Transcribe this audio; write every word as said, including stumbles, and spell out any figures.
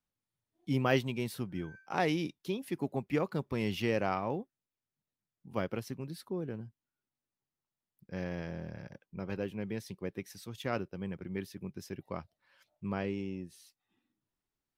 e mais ninguém subiu. Aí, quem ficou com pior campanha geral vai para a segunda escolha, né? É, na verdade, não é bem assim, que vai ter que ser sorteada também, né? Primeiro, segundo, terceiro e quarto. Mas